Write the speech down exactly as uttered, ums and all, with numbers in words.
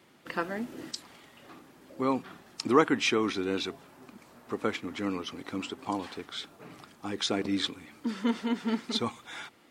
covering? Well, the record shows that as a professional journalist, when it comes to politics, I excite easily. So